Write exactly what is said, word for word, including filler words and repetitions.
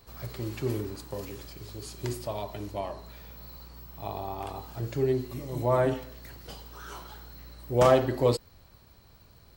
I can tune this project. It's this install and var. Uh, I'm tuning. Why? Why? Because